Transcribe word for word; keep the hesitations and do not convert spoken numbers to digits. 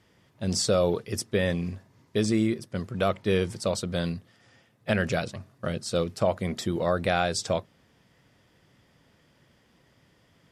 And so it's been busy, it's been productive, it's also been energizing, right? So talking to our guys, talk